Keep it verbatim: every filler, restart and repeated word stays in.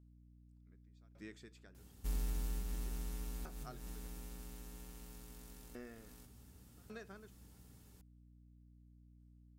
Με τις αρ τι εξ έτσι κι αλλιώς. Άλλη κουβέντα. Ε, ναι, θα είναι